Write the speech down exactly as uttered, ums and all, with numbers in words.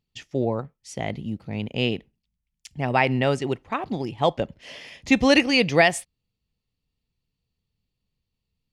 for said Ukraine aid. Now, Biden knows it would probably help him to politically address